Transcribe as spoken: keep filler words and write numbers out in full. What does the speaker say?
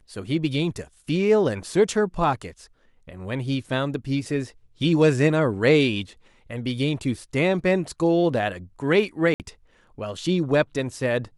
So he began to feel and search her pockets, and when he found the pieces, he was in a rage, and began to stamp and scold at a great rate, while she wept and said,